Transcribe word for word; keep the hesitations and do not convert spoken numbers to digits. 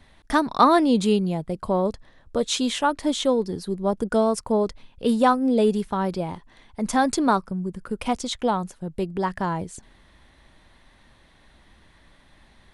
"Come on, Eugenia," they called, but she shrugged her shoulders with what the girls called a young ladyfied air, and turned to Malcolm with a coquettish glance of her big black eyes.